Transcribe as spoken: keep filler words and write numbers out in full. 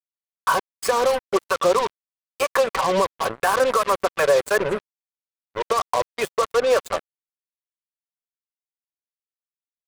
हजारौं पुस्तकहरू एकै ठाउँमा भण्डारण गर्न सक्ने रहेछ नि। यो त अविश्वसनीय छ।